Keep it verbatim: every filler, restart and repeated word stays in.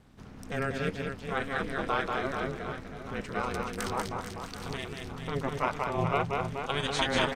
Energy, energy, right here, here, die, die, die, die, major value, I mean, I'm going to I mean, the chicken.